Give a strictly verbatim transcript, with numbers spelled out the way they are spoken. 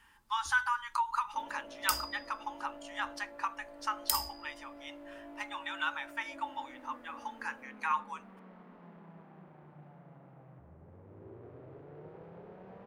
按相當於高級空勤主任及一級空勤主任職級的薪酬福利條件，聘用了兩名非公務員合約空勤員教官。